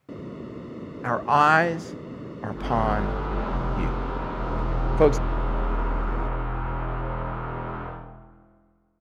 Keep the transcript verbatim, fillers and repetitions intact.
Our eyes are upon you. Folks,